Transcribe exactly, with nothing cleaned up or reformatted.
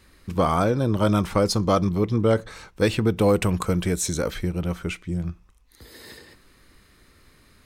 Wahlen in Rheinland-Pfalz und Baden-Württemberg. Welche Bedeutung könnte jetzt diese Affäre dafür spielen?